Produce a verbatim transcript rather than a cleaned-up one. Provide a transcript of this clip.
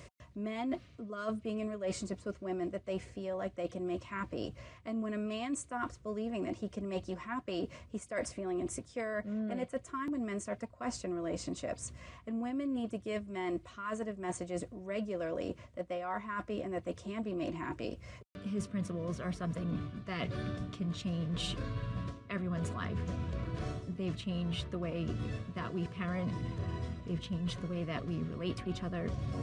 Men love being in relationships with women that they feel like they can make happy. And when a man stops believing that he can make you happy, he starts feeling insecure. Mm. And it's a time when men start to question relationships. And women need to give men positive messages regularly that they are happy and that they can be made happy. His principles are something that can change everyone's life. They've changed the way that we parent. They've changed the way that we relate to each other.